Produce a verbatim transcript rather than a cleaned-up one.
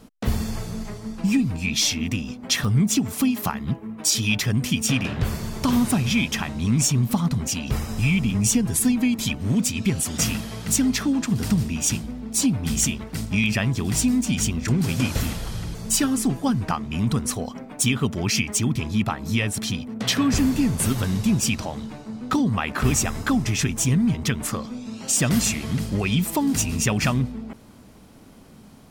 孕育实力，成就非凡。启辰 T 七零 搭载日产明星发动机与领先的 C V T 无级变速器，将抽重的动力性、静谧性与燃油经济性融为一体，加速换挡零顿挫，结合博世 九点一 版 E S P 车身电子稳定系统，购买可享购置税减免政策。详询潍坊经销商。